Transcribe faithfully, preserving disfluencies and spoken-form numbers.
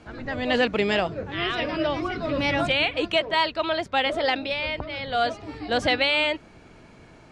A mí también es el primero. Ah, el segundo. Es el primero. ¿Sí? ¿Y qué tal? ¿Cómo les parece el ambiente, los, los eventos?